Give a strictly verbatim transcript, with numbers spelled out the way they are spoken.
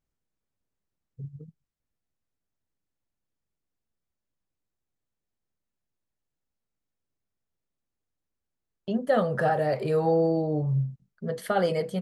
Então, cara, eu, como eu te falei, né?